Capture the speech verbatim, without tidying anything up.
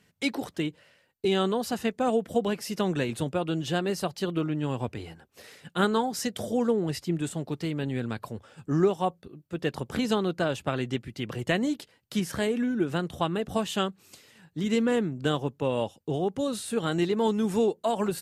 écourté. Et un an, ça fait peur aux pro-Brexit anglais. Ils ont peur de ne jamais sortir de l'Union européenne. Un an, c'est trop long, estime de son côté Emmanuel Macron. L'Europe peut être prise en otage par les députés britanniques qui seraient élus le vingt-trois mai prochain. L'idée même d'un report repose sur un élément nouveau. Or, le